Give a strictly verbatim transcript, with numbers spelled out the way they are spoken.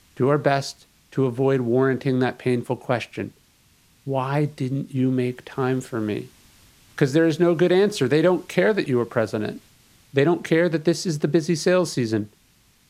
Do our best to avoid warranting that painful question. Why didn't you make time for me? Because there is no good answer. They don't care that you are president. They don't care that this is the busy sales season.